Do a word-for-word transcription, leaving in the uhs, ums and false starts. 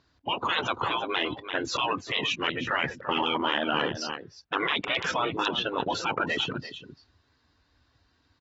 All kinds of kinds of meat and solid fish may be dressed from low mayonnaise and make excellent luncheon or supper dishes.